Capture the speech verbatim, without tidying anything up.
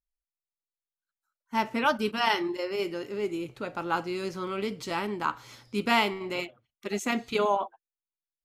Eh, però dipende, vedo, vedi, tu hai parlato, io sono leggenda, dipende, per esempio.